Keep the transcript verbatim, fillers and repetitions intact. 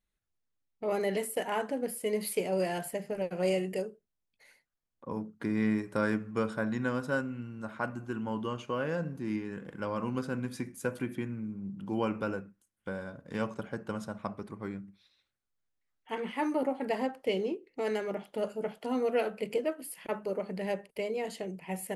هو انا لسه قاعده، بس نفسي قوي اسافر اغير جو. اوكي طيب، خلينا مثلا نحدد الموضوع شوية. انت لو هنقول مثلا نفسك تسافري فين جوه البلد، فايه اكتر حتة مثلا حابة تروحيها؟ انا حابه اروح دهب تاني، وانا ما رحت رحتها مره قبل كده، بس حابه اروح دهب تاني عشان بحس